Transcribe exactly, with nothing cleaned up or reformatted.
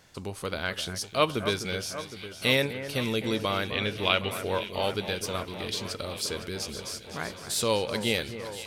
for the actions of the business and can legally bind and is liable for all the debts and obligations of said business. Right. So again,